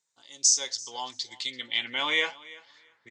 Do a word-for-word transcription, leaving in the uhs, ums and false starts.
insects belong to the kingdom Animalia.